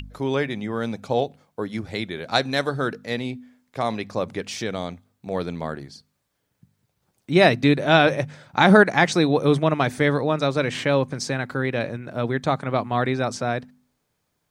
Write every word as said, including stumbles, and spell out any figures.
Kool-Aid and you were in the cult, or you hated it. I've never heard any comedy club get shit on more than Marty's. Yeah, dude. Uh, I heard, actually, it was one of my favorite ones. I was at a show up in Santa Clarita, and uh, we were talking about Marty's outside.